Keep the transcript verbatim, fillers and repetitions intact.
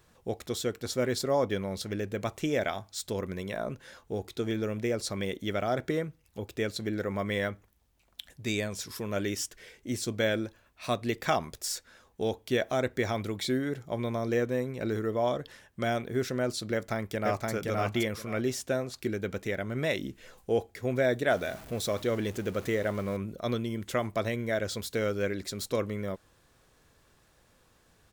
Och då sökte Sveriges Radio någon som ville debattera stormningen. Och då ville de dels ha med Ivar Arpi och dels så ville de ha med D N:s journalist Isobel Hadley-Kamptz. Och Arpi han drogs ur av någon anledning, eller hur det var. Men hur som helst så blev tanken att tanken den här D N-journalisten skulle debattera med mig. Och hon vägrade. Hon sa att jag vill inte debattera med någon anonym Trump-anhängare som stöder liksom stormningen av